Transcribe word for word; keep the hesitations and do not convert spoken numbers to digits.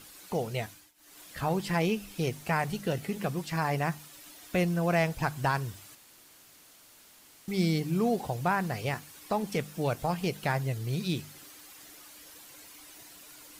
โกะเนี่ยเขาใช้เหตุการณ์ที่เกิดขึ้นกับลูกชายนะเป็นแรงผลักดันมีลูกของบ้านไหนอ่ะต้องเจ็บปวดเพราะเหตุการณ์อย่างนี้อีก